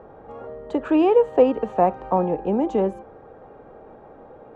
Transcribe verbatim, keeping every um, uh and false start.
To create a fade effect on your images,